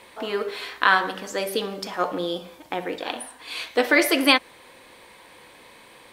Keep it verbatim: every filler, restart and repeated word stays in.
you um, because they seem to help me every day. The first example